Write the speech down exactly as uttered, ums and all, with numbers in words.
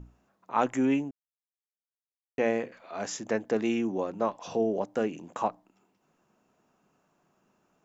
arguing they accidentally will not hold water in court